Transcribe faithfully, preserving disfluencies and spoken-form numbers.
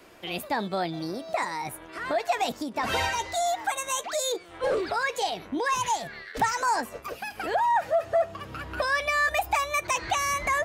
Están bonitas. Oye, abejita, fuera de aquí, fuera de aquí. Oye, muere. Vamos. Uh, uh, uh.